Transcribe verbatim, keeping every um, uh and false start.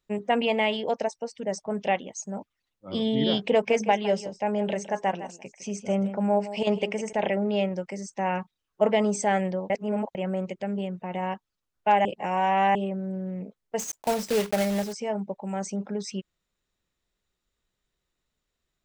también hay otras posturas contrarias, ¿no? Claro. Y Mira, creo que es valioso también rescatarlas, que existen como gente que se está reuniendo, que se está organizando voluntariamente también para, para ah, em, pues construir también una sociedad un poco más inclusiva.